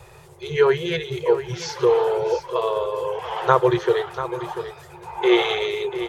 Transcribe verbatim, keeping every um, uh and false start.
Io ieri ho visto uh, Napoli-Fiorentina Napoli-Fiorentina e, e